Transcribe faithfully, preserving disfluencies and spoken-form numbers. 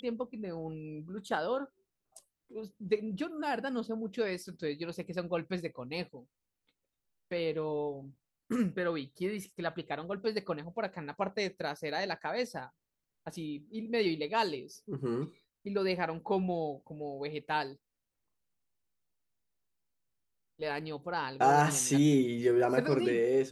tiempo de un luchador. Pues, de, yo la verdad no sé mucho de esto, entonces yo no sé qué son golpes de conejo, pero, pero vi que, dice que le aplicaron golpes de conejo por acá en la parte trasera de la cabeza, así y medio ilegales, uh-huh. y lo dejaron como, como vegetal. Le dañó por algo. Ah, sí, yo ya me acordé de eso.